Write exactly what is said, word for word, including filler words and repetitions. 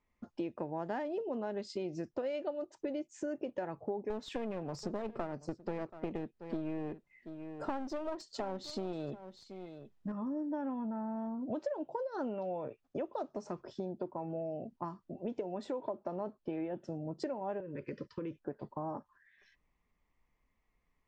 っていうか話題にもなるし、ずっと映画も作り続けたら興行収入もすごいからずっとやってるっていう感じもしちゃうし、なんだろうな、もちろんコナンの良かった作品とかもあ見て面白かったなっていうやつももちろんあるんだけど、トリックとか